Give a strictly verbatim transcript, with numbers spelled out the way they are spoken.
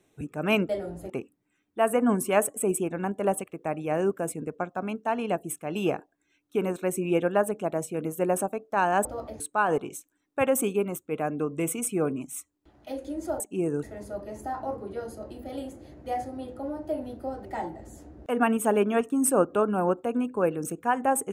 Lógicamente, las denuncias se hicieron ante la Secretaría de Educación Departamental y la Fiscalía, quienes recibieron las declaraciones de las afectadas y los padres, pero siguen esperando decisiones. El Quinsote expresó que está orgulloso y feliz de asumir como técnico de Caldas. El manizaleño Elkin Soto, nuevo técnico del Once Caldas,